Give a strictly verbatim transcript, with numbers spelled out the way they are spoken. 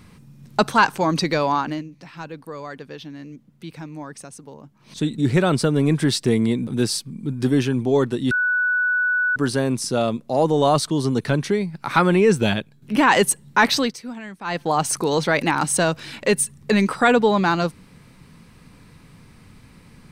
a platform to go on and how to grow our division and become more accessible. So you hit on something interesting in this division board that you represents um, all the law schools in the country. How many is that? Yeah, it's actually two hundred five law schools right now. So it's an incredible amount of